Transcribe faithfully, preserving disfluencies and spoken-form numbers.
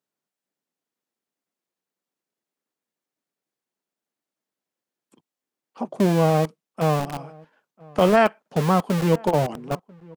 ครอบครัว เอ่อ ตอนแรกผมมาคนเดียวก่อน แล้ว